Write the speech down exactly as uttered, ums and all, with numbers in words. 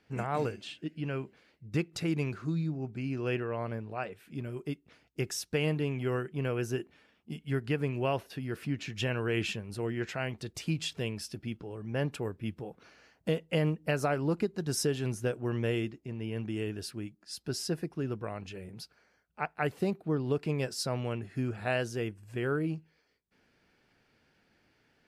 knowledge, you know, dictating who you will be later on in life, you know, it, expanding your, you know, is it you're giving wealth to your future generations, or you're trying to teach things to people or mentor people. And, and as I look at the decisions that were made in the N B A this week, specifically LeBron James, I, I think we're looking at someone who has a very